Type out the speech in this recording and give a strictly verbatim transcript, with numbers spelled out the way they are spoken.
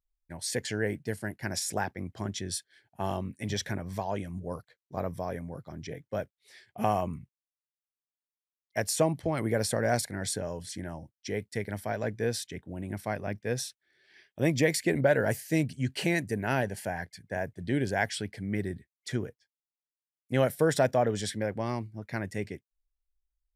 you know, six or eight different kind of slapping punches, um, and just kind of volume work, a lot of volume work on Jake. But, um, at some point we got to start asking ourselves, you know, Jake taking a fight like this, Jake winning a fight like this. I think Jake's getting better. I think you can't deny the fact that the dude is actually committed to it. You know, at first I thought it was just gonna be like, well, he'll kind of take it